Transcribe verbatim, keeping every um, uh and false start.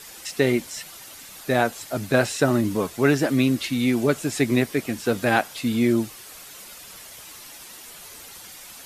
states that's a best-selling book? What does that mean to you? What's the significance of that to you?